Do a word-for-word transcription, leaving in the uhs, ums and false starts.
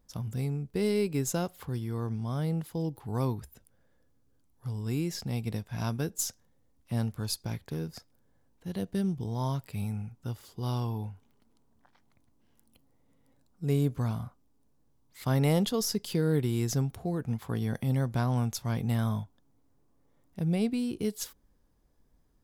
Something big is up for your mindful growth. Release negative habits and perspectives that have been blocking the flow. Libra, financial security is important for your inner balance right now. And maybe it's